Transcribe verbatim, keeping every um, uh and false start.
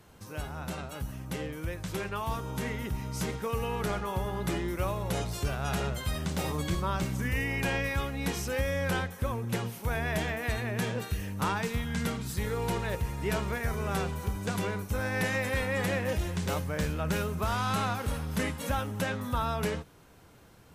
E le sue notti si colorano di rosa, ogni mattina e ogni sera col caffè hai l'illusione di averla tutta per te, la bella del bar, frizzante e male.